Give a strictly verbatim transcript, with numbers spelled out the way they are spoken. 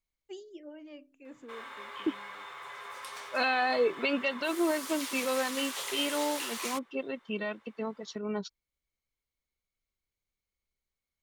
Sí, oye, qué suerte tengo. Ay, me encantó jugar contigo, Dani, pero me tengo que retirar, que tengo que hacer unas